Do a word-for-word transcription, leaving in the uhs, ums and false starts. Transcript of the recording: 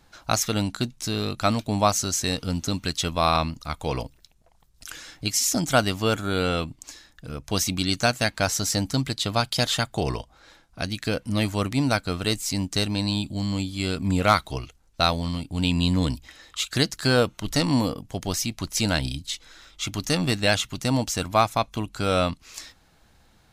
astfel încât ca nu cumva să se întâmple ceva acolo. Există într-adevăr posibilitatea ca să se întâmple ceva chiar și acolo. Adică noi vorbim, dacă vreți, în termenii unui miracol, da, unui, unei minuni. Și cred că putem poposi puțin aici și putem vedea și putem observa faptul că